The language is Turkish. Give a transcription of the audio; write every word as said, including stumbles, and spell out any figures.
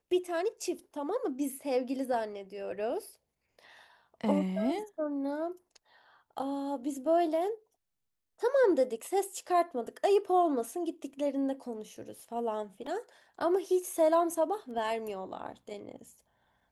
Bir tane çift, tamam mı? Biz sevgili zannediyoruz. Ondan Ee, sonra aa, biz böyle tamam dedik, ses çıkartmadık. Ayıp olmasın, gittiklerinde konuşuruz falan filan. Ama hiç selam sabah vermiyorlar Deniz.